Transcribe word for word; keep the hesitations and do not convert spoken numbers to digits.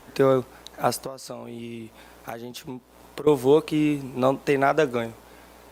ter a situação. E a gente provou que não tem nada ganho.